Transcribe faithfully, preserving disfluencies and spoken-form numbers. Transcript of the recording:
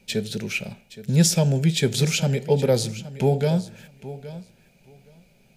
Cię wzrusza. Niesamowicie wzrusza mnie obraz Boga,